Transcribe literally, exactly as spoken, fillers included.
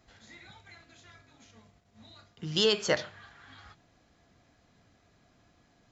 ветер